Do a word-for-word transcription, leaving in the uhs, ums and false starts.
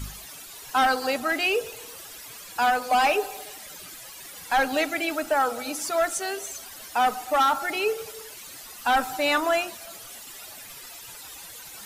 our liberty, our life, our liberty with our resources, our property, our family,